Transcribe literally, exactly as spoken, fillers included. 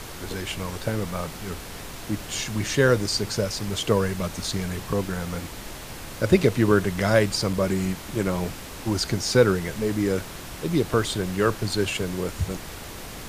organization all the time about, you know, we we share the success and the story about the C N A program, and I think if you were to guide somebody, you know, who was considering it, maybe a maybe a person in your position with